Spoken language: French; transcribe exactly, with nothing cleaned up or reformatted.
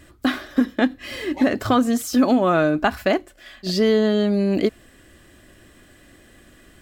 La transition euh, parfaite. J'ai...